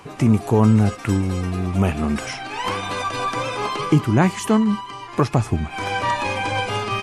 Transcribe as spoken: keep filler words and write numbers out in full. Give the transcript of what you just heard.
την εικόνα του μέλλοντος. Ή τουλάχιστον προσπαθούμε.